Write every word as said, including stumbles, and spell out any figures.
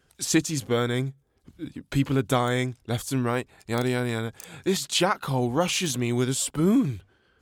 cities burning, people are dying left and right, yada, yada, yada. This jackhole rushes me with a spoon.